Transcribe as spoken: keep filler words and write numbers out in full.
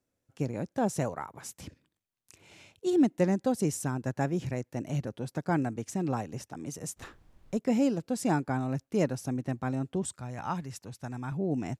kirjoittaa seuraavasti. Ihmettelen tosissaan tätä vihreitten ehdotusta kannabiksen laillistamisesta. Eikö heillä tosiaankaan ole tiedossa, miten paljon tuskaa ja ahdistusta nämä huumeet